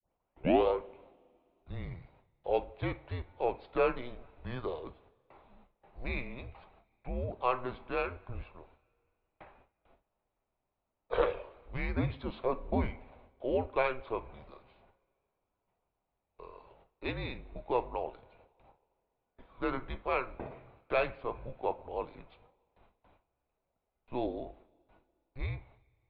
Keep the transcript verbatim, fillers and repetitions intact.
What? The objective of studying Vedas means to understand Krishna. Vedishta Sadbhui, all kinds of Vedas. Uh, any book of knowledge. There are different types of book of knowledge. So, if